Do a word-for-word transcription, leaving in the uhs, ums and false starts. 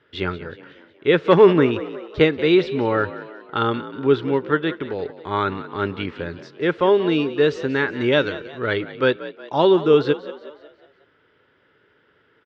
younger. If only Kent Bazemore um, was more predictable on, on defense. If only this and that and the other, right? But all of those...